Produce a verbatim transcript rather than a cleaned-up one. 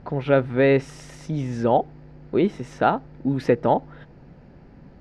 quand j'avais six ans, oui c'est ça, ou sept ans.